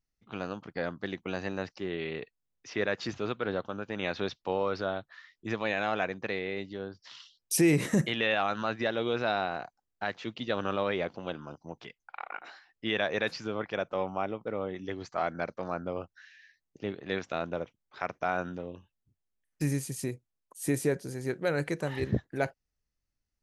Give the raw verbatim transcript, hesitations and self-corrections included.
películas, ¿no? Porque habían películas en las que sí era chistoso, pero ya cuando tenía a su esposa y se ponían a hablar entre ellos Sí, y le daban más diálogos a, a Chucky, ya uno lo veía como el man, como que... ah, y era, era chistoso porque era todo malo, pero le gustaba andar tomando, le, le gustaba andar hartando. sí, sí, sí, sí. Sí es cierto, sí es cierto. Bueno, es que también la